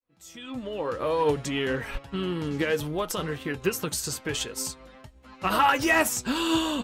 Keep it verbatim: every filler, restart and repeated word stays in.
Two more. Oh dear. Hmm, guys, what's under here? This looks suspicious. Aha, yes!